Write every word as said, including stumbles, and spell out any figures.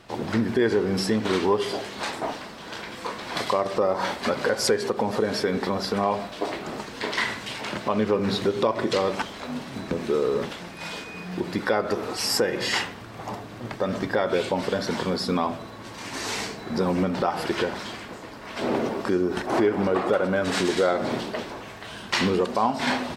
vinte e três a vinte e cinco de agosto, a quarta, a sexta Conferência Internacional ao nível de Tóquio, o T I C A D seis. Portanto, T I C A D é a Conferência Internacional de Desenvolvimento da África, que teve maioritariamente lugar no Japão.